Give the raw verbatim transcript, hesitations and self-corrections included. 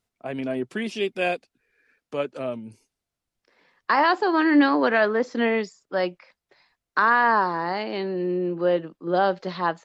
I mean, I appreciate that, but um, I also want to know what our listeners like. I and would love to have